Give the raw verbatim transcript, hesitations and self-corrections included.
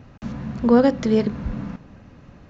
город тверь